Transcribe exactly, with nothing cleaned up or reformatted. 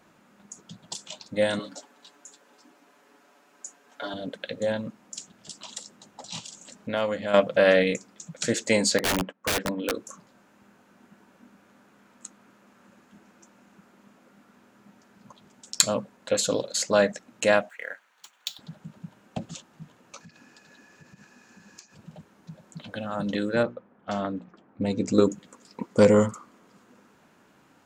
again and again. Now we have a fifteen second breathing loop. Oh, there's a slight gap here. I'm gonna undo that and make it loop better.